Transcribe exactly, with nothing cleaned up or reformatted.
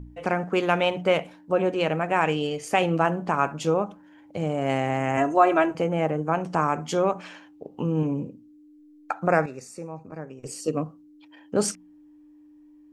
tranquillamente, voglio dire, magari sei in vantaggio, eh, vuoi mantenere il vantaggio, mm, bravissimo, bravissimo. Lo